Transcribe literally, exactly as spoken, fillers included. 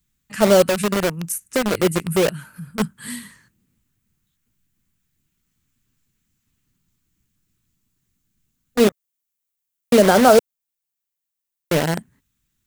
看到的都是那种最美的景色。嗯，那个南岛园